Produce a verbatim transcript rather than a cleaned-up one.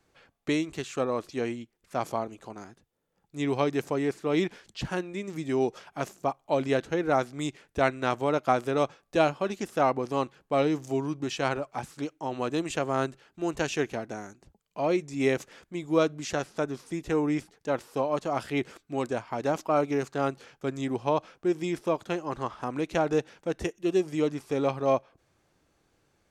به این کشور آسیایی سفر می کند. نیروهای دفاعی اسرائیل چندین ویدئو از فعالیت‌های رزمی در نوار غزه را در حالی که سربازان برای ورود به شهر اصلی آماده می‌شوند منتشر کردند. آی دی اف میگوید بیش از صد و سی تروریست در ساعات اخیر مورد هدف قرار گرفتند و نیروها به زیرساخت‌های آنها حمله کرده و تعداد زیادی سلاح را